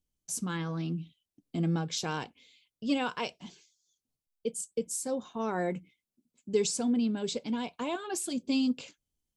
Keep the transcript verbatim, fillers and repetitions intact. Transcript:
smiling in a mugshot. You know, I, it's, it's so hard. There's so many emotions. And I, I honestly think